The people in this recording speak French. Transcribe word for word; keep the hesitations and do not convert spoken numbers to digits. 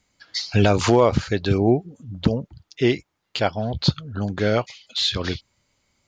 La voie fait de haut, dont et quarante longueurs sur le